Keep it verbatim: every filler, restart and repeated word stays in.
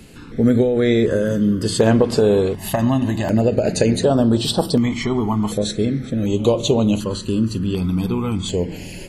When we go away in December to Finland, we get another bit of time to, and then we just have to make sure we win our first game. You know, you got to win your first game to be in the medal round. So